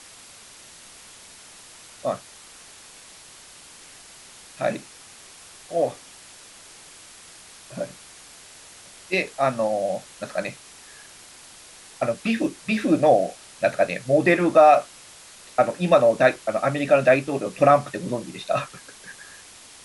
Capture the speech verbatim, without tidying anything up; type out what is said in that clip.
はい。はい。おはい。で、あの、なんですかね、あの、ビフ、ビフの、なんですかね、モデルが、あの、今の大、あの、アメリカの大統領、トランプってご存知でした？